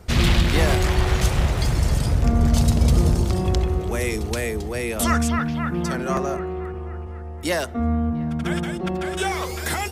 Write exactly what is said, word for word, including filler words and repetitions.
Yeah. Way, way, way up. Turn it all up. Yeah.